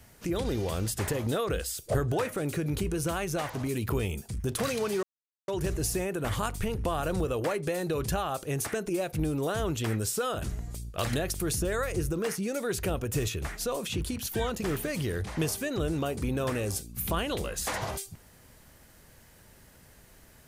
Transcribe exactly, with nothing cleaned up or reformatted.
The only ones to take notice. Her boyfriend couldn't keep his eyes off the beauty queen. The twenty-one-year-old hit the sand in a hot pink bottom with a white bandeau top and spent the afternoon lounging in the sun. Up next for Sarah is the Miss Universe competition, so if she keeps flaunting her figure, Miss Finland might be known as finalist.